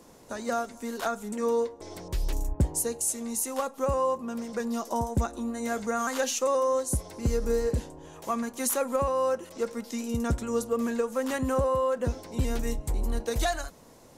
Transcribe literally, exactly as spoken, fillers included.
Tiredville Avenue. Sexy, me see what problem. Me bring you over in your brand, your shows, baby. Why make you so road? You're pretty in a clothes, but me love when you know that, baby. It not take you